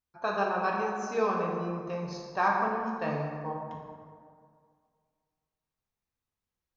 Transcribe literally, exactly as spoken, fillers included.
Data dalla variazione di intensità con il tempo.